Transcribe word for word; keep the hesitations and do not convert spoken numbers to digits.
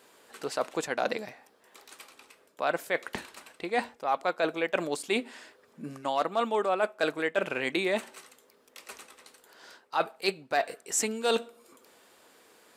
तो सब कुछ हटा देगा, परफेक्ट। ठीक है, तो आपका कैलकुलेटर मोस्टली नॉर्मल मोड वाला कैलकुलेटर रेडी है। अब एक सिंगल